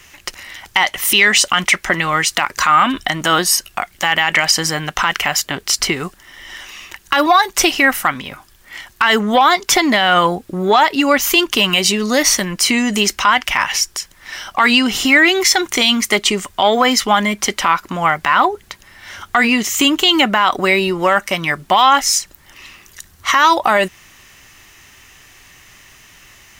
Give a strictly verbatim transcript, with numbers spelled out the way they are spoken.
at fierce entrepreneurs dot com, and those are, that address is in the podcast notes too. I want to hear from you. I want to know what you are thinking as you listen to these podcasts. Are you hearing some things that you've always wanted to talk more about? Are you thinking about where you work and your boss? How are